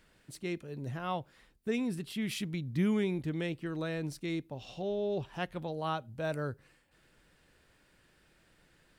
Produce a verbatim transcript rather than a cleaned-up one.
landscape and how things that you should be doing to make your landscape a whole heck of a lot better.